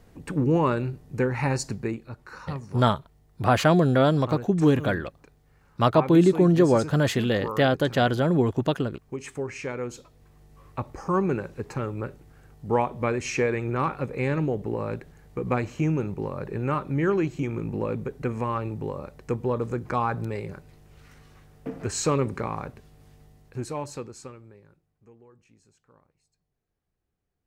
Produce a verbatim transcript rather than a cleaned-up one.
One, there has to be a cover. ना, भाशा मंडळान म्हाका खूब वयर काडलो. म्हाका पयलीं कोण जे वळखनाशिल्ले ते आतां चार जाण वळखुपाक लागले. Which foreshadows a permanent atonement brought by the shedding not of animal blood but by human blood, and not merely human blood but divine blood, the blood of the God-man, the Son of God, who's also the Son of Man, the Lord Jesus Christ.